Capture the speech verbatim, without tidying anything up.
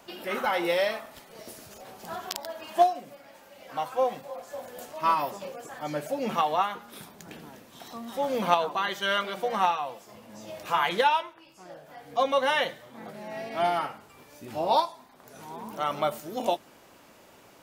幾大嘢？蜂，蜜蜂，猴係咪蜂猴啊？蜂猴拜相嘅蜂猴，諧音 ，O 唔 OK？啊，鶴啊唔係虎鶴。